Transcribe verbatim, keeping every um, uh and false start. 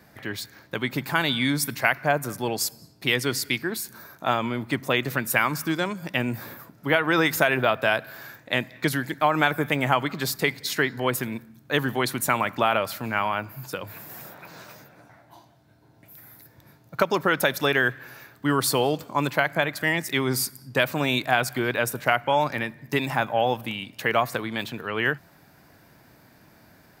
that we could kind of use the trackpads as little piezo speakers. Um, we could play different sounds through them, and we got really excited about that, and because we were automatically thinking how we could just take straight voice, and every voice would sound like GLaDOS from now on. So, a couple of prototypes later, we were sold on the trackpad experience. It was definitely as good as the trackball, and it didn't have all of the trade-offs that we mentioned earlier.